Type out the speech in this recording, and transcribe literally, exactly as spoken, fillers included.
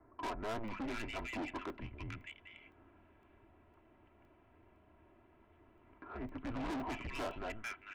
ก่อนหน้านี้ก็ยังทำตัวปกติดีใครจะไปรู้เรื่องของปีศาจนั้น